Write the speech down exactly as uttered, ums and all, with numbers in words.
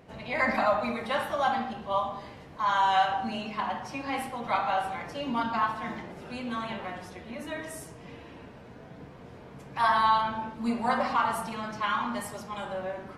A year ago, we were just eleven people. Uh, we had two high school dropouts in our team, one bathroom, and three million registered users. Um, we were the hottest deal in town. This was one of the